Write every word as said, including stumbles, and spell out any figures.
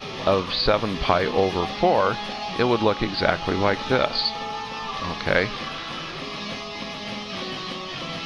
of seven pi over four, it would look exactly like this. Okay.